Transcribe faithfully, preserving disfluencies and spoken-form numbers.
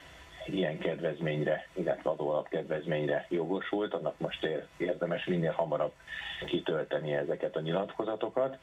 ilyen kedvezményre, illetve adóalapkedvezményre jogosult, annak most érdemes minél hamarabb kitölteni ezeket a nyilatkozatokat.